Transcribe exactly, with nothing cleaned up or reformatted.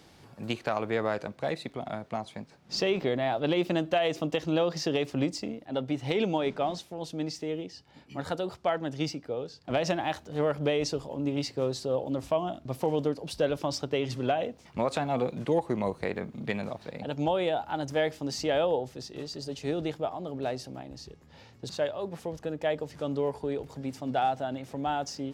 digitale weerbaarheid en privacy pla- plaatsvindt. Zeker. Nou ja, we leven in een tijd van technologische revolutie en dat biedt hele mooie kansen voor onze ministeries. Maar het gaat ook gepaard met risico's. En wij zijn echt heel erg bezig om die risico's te ondervangen. Bijvoorbeeld door het opstellen van strategisch beleid. Maar wat zijn nou de doorgroeimogelijkheden binnen de afdeling? En het mooie aan het werk van de C I O-office is, is dat je heel dicht bij andere beleidsdomeinen zit. Dus zou je ook bijvoorbeeld kunnen kijken of je kan doorgroeien op het gebied van data en informatie.